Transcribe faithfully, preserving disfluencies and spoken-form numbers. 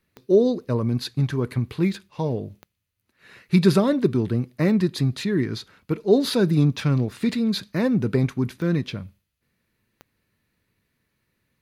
all elements into a complete whole. He designed the building and its interiors, but also the internal fittings and the bentwood furniture.